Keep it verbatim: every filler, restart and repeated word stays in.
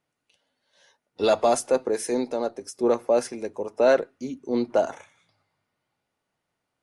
La pasta presenta una textura fácil de cortar y untar.